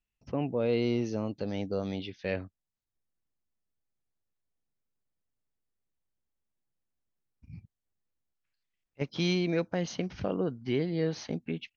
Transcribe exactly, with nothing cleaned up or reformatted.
Fanboyzão também do Homem de Ferro. É que meu pai sempre falou dele, e eu sempre, tipo,